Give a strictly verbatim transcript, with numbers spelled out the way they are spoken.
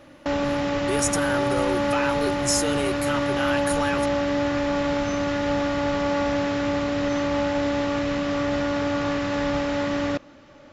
This time, though, violet and sunny, accompanied clouds.